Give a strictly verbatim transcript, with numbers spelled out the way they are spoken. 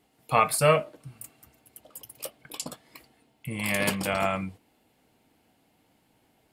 pops up, and um,